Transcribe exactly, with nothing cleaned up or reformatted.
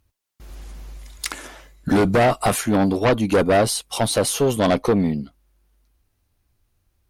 Le Bas, affluent droit du Gabas, prend sa source dans la commune.